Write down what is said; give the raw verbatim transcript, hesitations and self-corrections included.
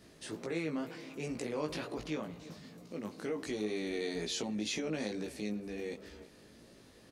Suprema, entre otras cuestiones. Bueno, creo que son visiones, él defiende